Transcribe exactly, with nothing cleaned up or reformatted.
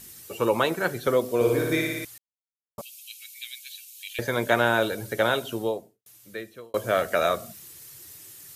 solo Minecraft y solo Call of Duty. En el canal, en este canal subo, de hecho, o sea, cada